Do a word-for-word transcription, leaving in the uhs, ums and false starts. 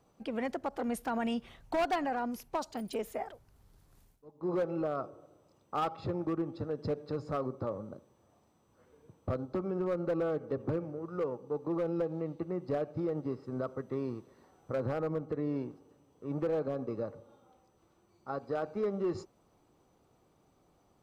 వినతి పత్రం ఇస్తామని కోదండరాం స్పష్టం చేశారు. బొగ్గుగన్ల ఆక్షన్ గురించిన చర్చ సాగుతూ ఉన్నది. పంతొమ్మిది వందల డెబ్బై మూడులో బొగ్గుగన్లన్నింటినీ జాతీయం చేసింది అప్పటి ప్రధానమంత్రి ఇందిరాగాంధీ గారు. ఆ జాతీయం చేసి